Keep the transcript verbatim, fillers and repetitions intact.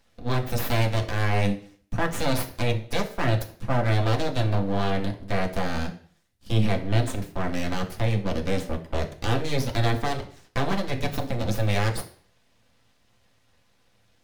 want to say that I purchased a different program other than the one that uh, he had mentioned for me, and I'll tell you what it is real quick. I'm using, and I found I wanted to get something that was in the App